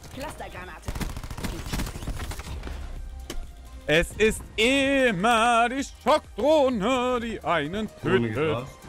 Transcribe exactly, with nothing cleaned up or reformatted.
Clustergranate. Es ist immer die Schockdrohne, die einen tötet.